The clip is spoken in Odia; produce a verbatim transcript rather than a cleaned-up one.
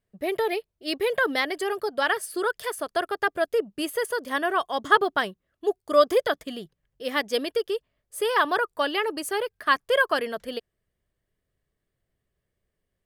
ଭେଣ୍ଟରେ ଇଭେଣ୍ଟ ମ୍ୟାନେଜରଙ୍କ ଦ୍ୱାରା ସୁରକ୍ଷା ସତର୍କତା ପ୍ରତି ବିଶେଷ ଧ୍ୟାନର ଅଭାବ ପାଇଁ ମୁଁ କ୍ରୋଧିତ ଥିଲି, ଏହା ଯେମିତି କି ସେ ଆମର କଲ୍ୟାଣ ବିଷୟରେ ଖାତିର କରିନଥିଲେ।